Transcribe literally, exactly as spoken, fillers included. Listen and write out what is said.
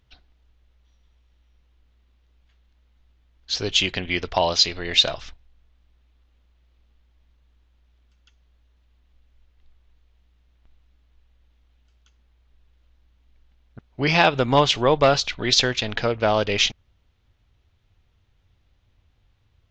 so that you can view the policy for yourself. We have the most robust research and code validation